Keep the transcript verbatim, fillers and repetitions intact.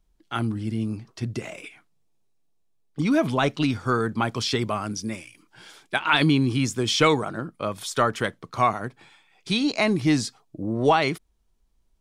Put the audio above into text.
I'm reading today. You have likely heard Michael Chabon's name. I mean, he's the showrunner of Star Trek Picard. He and his wife